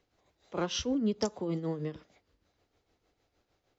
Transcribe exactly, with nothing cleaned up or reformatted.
прошу не такой номер